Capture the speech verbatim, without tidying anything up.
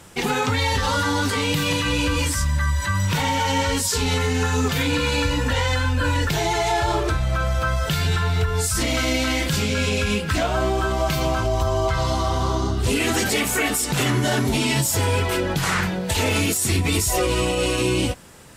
Favorite oldies, as you remember them, City Gold. Hear the difference in the music, K C B C.